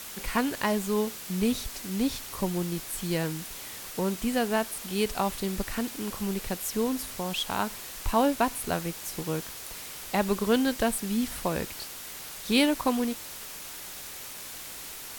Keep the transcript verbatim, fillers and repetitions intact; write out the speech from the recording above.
Man kann also nicht nicht kommunizieren. Und dieser Satz geht auf den bekannten Kommunikationsforscher Paul Watzlawick zurück. Er begründet das wie folgt: Jede Kommunikation